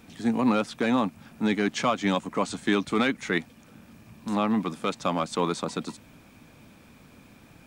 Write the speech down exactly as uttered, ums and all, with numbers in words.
You think, what on earth's going on? And they go charging off across a field to an oak tree. And I remember the first time I saw this, I said to